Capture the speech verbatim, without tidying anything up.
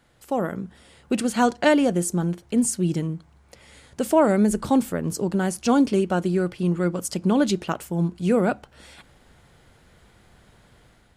Forum, which was held earlier this month in Sweden. The Forum is a conference organised jointly by the European Robots Technology Platform, Europe,